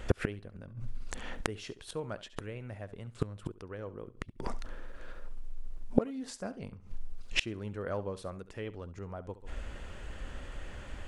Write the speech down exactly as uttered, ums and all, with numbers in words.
They're afraid of them. They ship so much grain they have influence with the railroad people. What are you studying? She leaned her elbows on the table and drew my book.